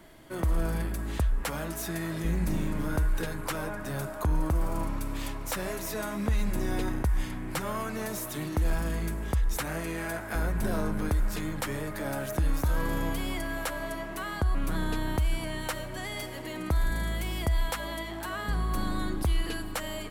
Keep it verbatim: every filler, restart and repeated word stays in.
Пальцы лениво так гладят курок. Целься в меня, но не стреляй. Зная, отдал бы тебе каждый вздох.